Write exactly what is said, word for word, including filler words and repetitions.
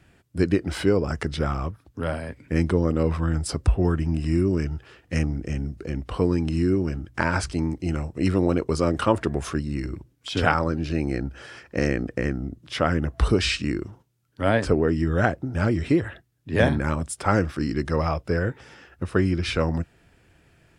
that didn't feel like a job. Right. And going over and supporting you and, and, and, and pulling you and asking, you know, even when it was uncomfortable for you, sure. challenging and, and, and trying to push you right to where you're at. Now you're here. Yeah. And now it's time for you to go out there and for you to show them